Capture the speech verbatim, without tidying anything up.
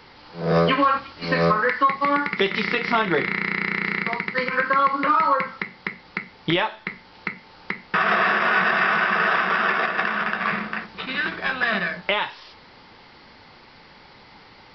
You want fifty-six hundred so far? fifty-six hundred. three hundred thousand dollars. Yep. Choose a letter. F.